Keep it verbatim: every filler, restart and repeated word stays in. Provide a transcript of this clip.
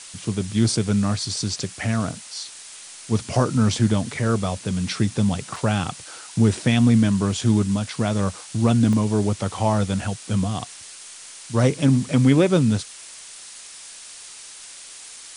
with abusive and narcissistic parents, with partners who don't care about them and treat them like crap, with family members who would much rather run them over with a car than help them up, right? And and we live in this